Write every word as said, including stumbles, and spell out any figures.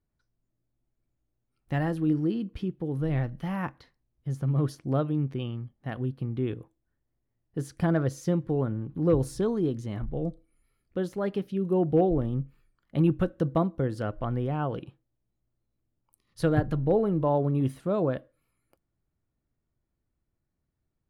That as we lead people there, that is the most loving thing that we can do. This is kind of a simple and little silly example, but it's like if you go bowling and you put the bumpers up on the alley, so that the bowling ball, when you throw it,